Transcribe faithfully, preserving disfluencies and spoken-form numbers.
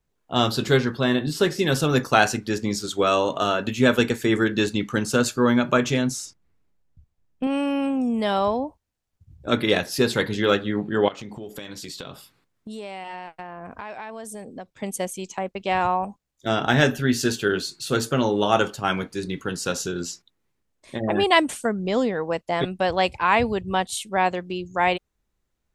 Um, so Treasure Planet, just like you know some of the classic Disneys as well. Uh, did you have like a favorite Disney princess growing up by chance? Mm, no. Okay, yeah, see, that's right, because you're like you you're watching cool fantasy stuff. Yeah, I, I wasn't the princessy type of gal. Uh, I had three sisters, so I spent a lot of time with Disney princesses. I And mean, I'm familiar with them, but like I would much rather be riding.